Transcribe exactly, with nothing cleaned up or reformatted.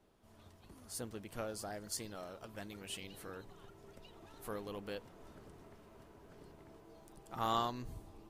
simply because I haven't seen a, a vending machine for for a little bit. Um,